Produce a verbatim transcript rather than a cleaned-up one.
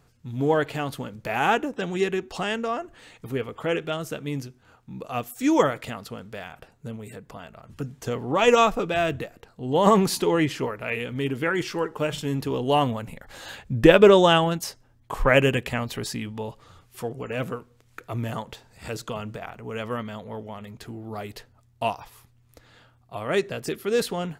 more accounts went bad than we had planned on. If we have a credit balance, that means uh, fewer accounts went bad than we had planned on. But to write off a bad debt, long story short, I made a very short question into a long one here. Debit allowance, credit accounts receivable for whatever amount has gone bad, whatever amount we're wanting to write off. All right, that's it for this one.